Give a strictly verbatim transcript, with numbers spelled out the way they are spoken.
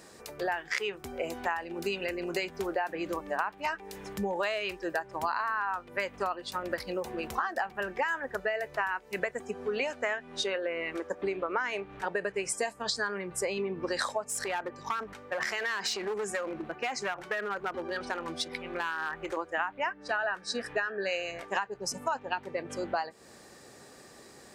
להרחיב את הלימודים ללימודי תעודה בהידרותרפיה, מורה עם תעודת הוראה ותואר ראשון בחינוך מיוחד, אבל גם לקבל את ההיבט הטיפולי יותר של מטפלים במים. הרבה בתי ספר שלנו נמצאים עם בריכות שחייה בתוכם, ולכן השילוב הזה הוא מתבקש, והרבה מאוד מהבוגרים שלנו ממשיכים להידרותרפיה. אפשר להמשיך גם לתרפיות נוספות, תרפיה באמצעות בעלי.